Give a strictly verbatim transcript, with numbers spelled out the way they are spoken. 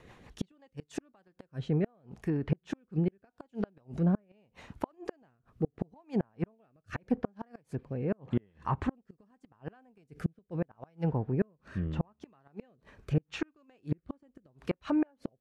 기존에 대출을 받을 때 가시면 그 대출 금리를 깎아준다는 명분 하에 펀드나 뭐 보험이나 이런 걸 아마 가입했던 사례가 있을 거예요. 예. 앞으로는 그거 하지 말라는 게 이제 금소법에 나와 있는 거고요. 음. 정확히 말하면 대출금의 일 퍼센트 넘게 판매할 수